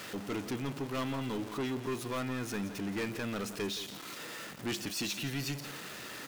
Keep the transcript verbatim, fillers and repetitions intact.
Оперативна програма «Наука и образование за интелигентен растеж». Вижте всички визити